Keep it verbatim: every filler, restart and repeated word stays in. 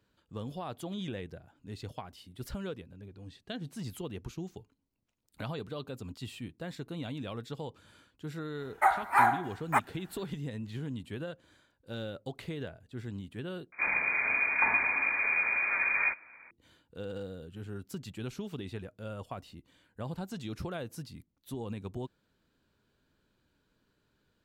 文化综艺类的那些话题，就蹭热点的那个东西，但是自己做的也不舒服，然后也不知道该怎么继续。但是跟杨毅聊了之后，就是他鼓励我说你可以做一点就是你觉得呃 OK 的，就是你觉得呃就是自己觉得舒服的一些聊呃话题，然后他自己又出来自己做那个播